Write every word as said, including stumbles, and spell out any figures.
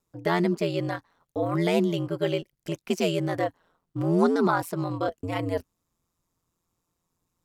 വാഗ്ദാനം ചെയ്യുന്ന online ലിങ്കുകളിൽ click ചെയ്യുന്നത് മൂന്ന് മാസം മുമ്പ് ഞാൻ നിർത്തി.